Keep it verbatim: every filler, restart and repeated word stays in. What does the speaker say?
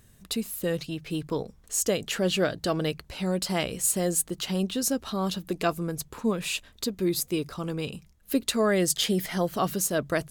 to thirty people. State Treasurer Dominic Perrottet says the changes are part of the government's push to boost the economy. Victoria's Chief Health Officer Brett